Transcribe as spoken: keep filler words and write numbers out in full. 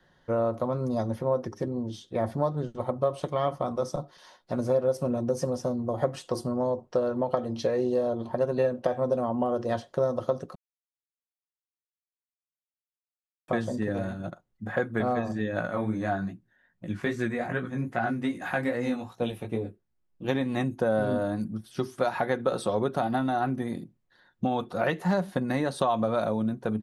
آه، كمان يعني في مواد كتير مش يعني في مواد مش بحبها بشكل عام في هندسة. يعني زي الرسم الهندسي مثلا ما بحبش التصميمات، آه، المواقع الإنشائية، الحاجات اللي هي بتاعت مدني وعمارة دي، عشان كده أنا دخلت ك- عشان كده يعني. فيزياء، بحب اه. الفيزياء أوي يعني. الفيزياء دي عارف انت عندي حاجة ايه مختلفة كده، غير ان انت مم. بتشوف بقى حاجات بقى صعوبتها، ان انا عندي متعتها في ان هي صعبة بقى، وان انت